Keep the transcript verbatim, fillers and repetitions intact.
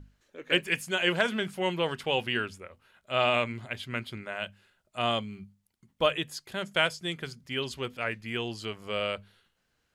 Okay. It, it's not. It hasn't been formed over twelve years, though. Um, I should mention that. Um, but it's kind of fascinating because it deals with ideals of uh,